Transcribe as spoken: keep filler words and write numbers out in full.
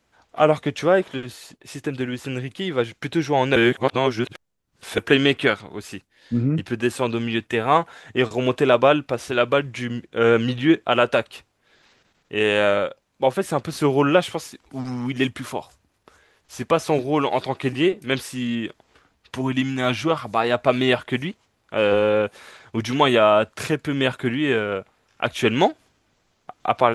Alors que tu vois, avec le sy- système de Luis Enrique, il va plutôt jouer en neuf, maintenant juste fait playmaker aussi. Il Mhm. peut descendre au milieu de terrain et remonter la balle, passer la balle du euh, milieu à l'attaque. Et euh, bah, en fait, c'est un peu ce rôle-là, je pense, où il est le plus fort. C'est pas son rôle en tant qu'ailier, même si pour éliminer un joueur, bah, il n'y a pas meilleur que lui. Euh, ou du moins, il y a très peu meilleur que lui euh, actuellement, à part